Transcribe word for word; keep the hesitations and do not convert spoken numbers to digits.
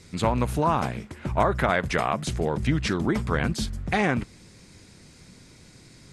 on the fly, archive jobs for future reprints, and